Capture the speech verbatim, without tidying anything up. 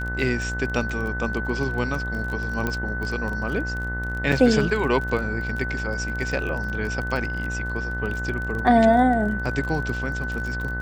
este, tanto, tanto cosas buenas como cosas malas como cosas normales. En especial de Sí. Europa, de gente que sabe así, que sea Londres, a París y cosas por el estilo, pero bueno, Ah. ¿a ti cómo te fue en San Francisco?